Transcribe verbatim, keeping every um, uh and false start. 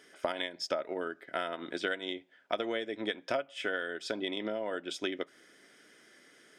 finance dot org. Um, is there any other way they can get in touch or send you an email or just leave a